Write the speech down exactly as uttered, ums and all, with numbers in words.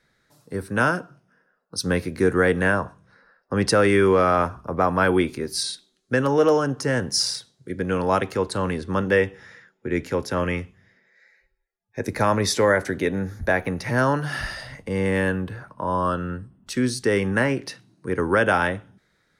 If not, let's make it good right now. Let me tell you uh, about my week. It's been a little intense. We've been doing a lot of Kill Tonys. Monday, we did Kill Tony at the Comedy Store after getting back in town. And on Tuesday night, we had a red eye.